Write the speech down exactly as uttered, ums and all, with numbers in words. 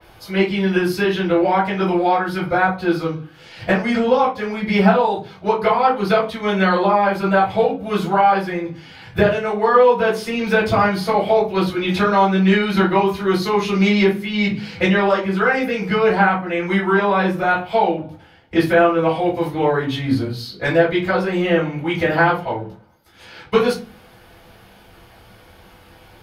It's making a decision to walk into the waters of baptism. And we looked and we beheld what God was up to in their lives, and that hope was rising. That in a world that seems at times so hopeless, when you turn on the news or go through a social media feed and you're like, is there anything good happening? We realize that hope is found in the hope of glory, Jesus. And that because of Him, we can have hope. But this